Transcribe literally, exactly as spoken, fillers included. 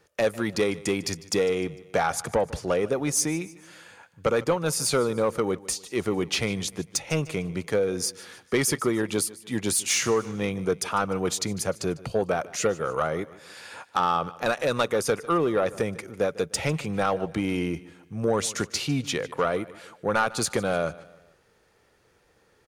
everyday, day-to-day basketball play that we see. But I don't necessarily know if it would if it would change the tanking, because basically you're just you're just shortening the time in which teams have to pull that trigger, right? Um, and and like I said earlier, I think that the tanking now will be more strategic, right? We're not just gonna